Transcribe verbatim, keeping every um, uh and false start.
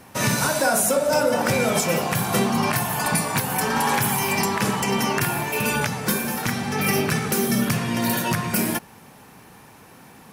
Atenção, garotinho.